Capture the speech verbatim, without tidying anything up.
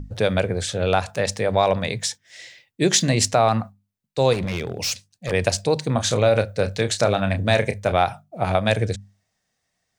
työmerkitykselle lähteistä jo valmiiksi. Yksi niistä on toimijuus. Eli tässä tutkimuksessa on löydetty, että yksi tällainen merkittävä äh, merkitys